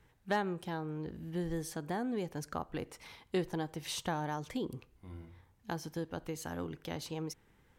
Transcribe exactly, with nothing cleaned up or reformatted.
Vem kan bevisa den vetenskapligt utan att det förstör allting? Mm. Alltså typ att det är så här olika kemiska